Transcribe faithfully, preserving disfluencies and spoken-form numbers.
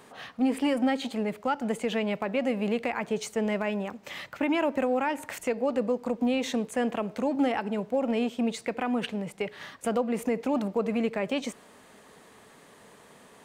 внесли значительный вклад в достижение победы в Великой Отечественной войне. К примеру, Первоуральск в те годы был крупнейшим центром трубной, огнеупорной и химической промышленности. За доблестный труд в годы Великой Отечественной